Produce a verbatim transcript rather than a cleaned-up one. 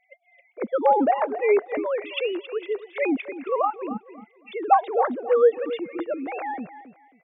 Going back to similar shapes with this strange coffee. She's about to watch the village when she sees a man.